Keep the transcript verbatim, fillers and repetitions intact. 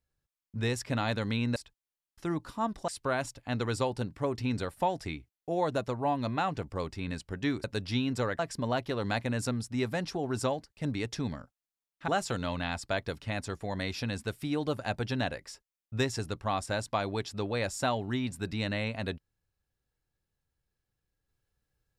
This can either mean that through complex expressed and the resultant proteins are faulty, or that the wrong amount of protein is produced, that the genes are complex molecular mechanisms, the eventual result can be a tumor. A lesser-known aspect of cancer formation is the field of epigenetics. This is the process by which the way a cell reads the D N A and a